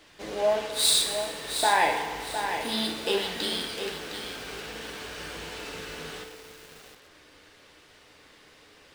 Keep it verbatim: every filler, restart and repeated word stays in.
What's pad? P A D.